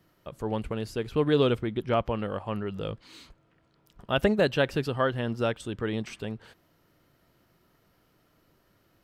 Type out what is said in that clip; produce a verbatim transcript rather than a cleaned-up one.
uh, for one twenty-six. We'll reload if we get drop under one hundred, though. I think that jack six of heart hand is actually pretty interesting.